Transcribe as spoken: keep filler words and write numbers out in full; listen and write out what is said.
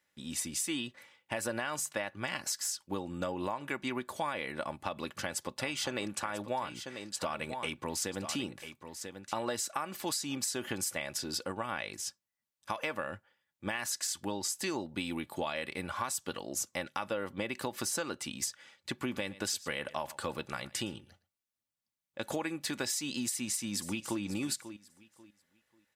The E C C has announced that masks will no longer be required on public transportation in Taiwan starting April seventeenth, unless unforeseen circumstances arise. However, masks will still be required in hospitals and other medical facilities to prevent the spread of COVID nineteen. According to the C E C C's weekly news